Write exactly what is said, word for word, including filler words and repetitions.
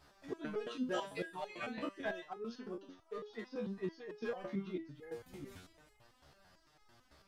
I'm looking at it, I'm listening to it. It's, it's, a, it's, it's an R P G, it's a J R P G.